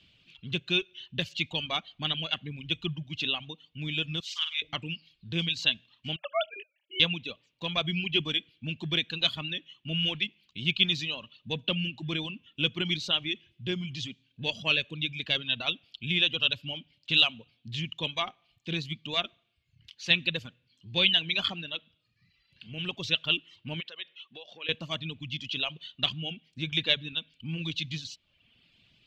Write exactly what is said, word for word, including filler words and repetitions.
njëkk def ci combat maanaam mooy at mi mu njëkk dugg ci làmb muy le neuf janvier atum deux mille cinq moom yemu ja combat bi mujj a bëri mu ngi ko bëri ka nga xam ne moom moo di Yékini Junior boobu tam mu ngi ko bëri woon le premier janvier deux mille dix-huit boo xoolee kon yëglikaay bi ne daal lii la jot a def moom ci làmb dix-huit combats treize victoires cinq défaites Boy Niang mi nga xam ne nag moom la ko seqal moom i tamit boo xoolee Tapha Tine ko jiitu ci làmb ndax moom yëglikaay bi ne nag mu ngi ci dix